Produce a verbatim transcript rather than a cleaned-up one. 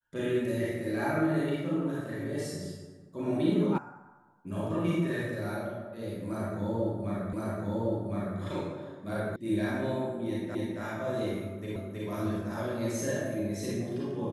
pero Interestelar me la he visto algunas tres veces. Como mínimo, no porque Interestelar eh, marcó, marcó, marcó, marcó, marcó, digamos, mi etapa, mi etapa de, de, de cuando estaba en ese, en ese gusto por